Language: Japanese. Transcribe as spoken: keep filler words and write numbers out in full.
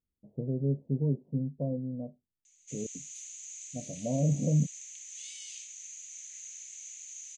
それですごい心配になって、なんか周りの